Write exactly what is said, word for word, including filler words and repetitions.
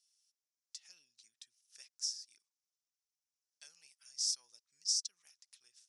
tell you to vex you. Only I saw that Mister Ratcliffe